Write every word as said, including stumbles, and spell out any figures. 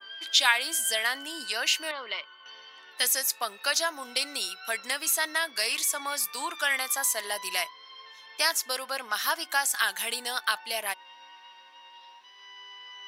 चाळीस जणांनी यश मिळवलंय. तसंच पंकजा मुंडेंनी फडणवीसांना गैरसमज दूर करण्याचा सल्ला दिलाय. त्याचबरोबर महाविकास आघाडीनं आपल्या